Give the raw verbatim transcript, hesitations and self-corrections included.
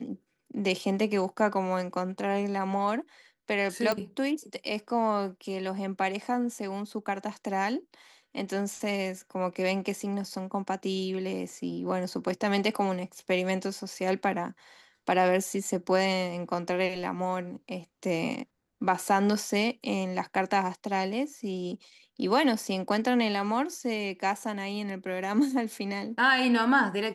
de gente que busca como encontrar el amor, pero el plot Sí. twist es como que los emparejan según su carta astral, entonces como que ven qué signos son compatibles y bueno, supuestamente es como un experimento social para, para ver si se puede encontrar el amor, este, basándose en las cartas astrales y, y bueno, si encuentran el amor se casan ahí en el programa al final. Ahí nomás,